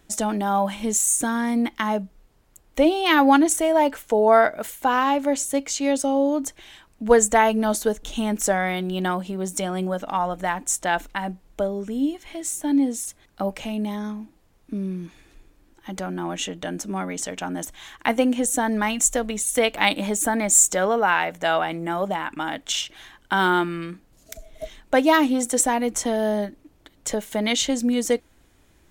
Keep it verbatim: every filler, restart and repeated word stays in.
don't know, his son, I think, I want to say like four, five or six years old, was diagnosed with cancer, and, you know, he was dealing with all of that stuff. I believe his son is okay now. Mm, I don't know. I should have done some more research on this. I think his son might still be sick. I, his son is still alive, though. I know that much. Um, but yeah, he's decided to to finish his music.